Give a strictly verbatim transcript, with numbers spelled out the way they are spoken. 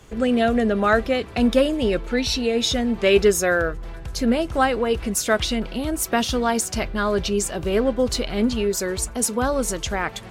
known in the market and gain the appreciation they deserve. To make lightweight construction and specialized technologies available to end users, as well as attract